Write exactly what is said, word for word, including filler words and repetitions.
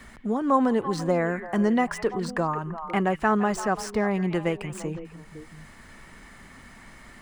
One moment it was there, and the next it was gone, and I found myself staring into vacancy.